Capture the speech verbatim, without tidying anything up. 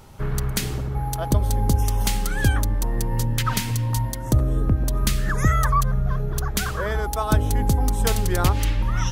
Attention. Et le parachute fonctionne bien.